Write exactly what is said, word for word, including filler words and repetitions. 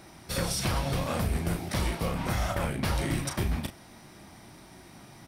Einen Kleber, ein geht in die